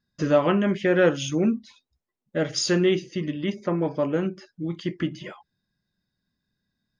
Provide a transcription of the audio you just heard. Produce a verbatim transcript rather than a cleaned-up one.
daɣen amek ara rzunt ar tsanayt tilellit tamaḍalant Wikipedia.